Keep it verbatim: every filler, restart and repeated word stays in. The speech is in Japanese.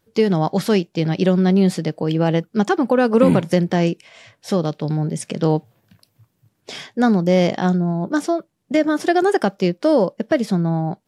っていうのは遅いっていうのはいろんなニュースでこう言われ、まあ多分これはグローバル全体そうだと思うんですけど、うん、なので、あの、まあそ、で、まあそれがなぜかっていうと、やっぱりその、